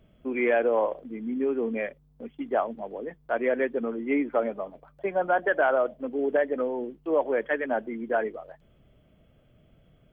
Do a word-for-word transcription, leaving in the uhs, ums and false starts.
သူတွေကတော့ဒီမျိုးစုံနဲ့ရှိကြအောင်ပါပေါ့လေဒါတွေကလည်းကျွန်တော်တို့ရေးယူဆောင်ရွက်သွားမှာပါသင်္ကန်းသားတက်တာတော့ငကိုတိုင်းကျွန်တော်တို့စိုးရဖွဲ့ထိုက်တဲ့နာတည်ပြီးသားတွေပါပဲ